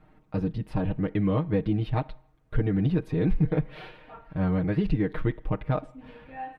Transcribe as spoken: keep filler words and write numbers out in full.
Also die Zeit hat man immer. Wer die nicht hat, könnt ihr mir nicht erzählen. äh, ein richtiger Quick-Podcast.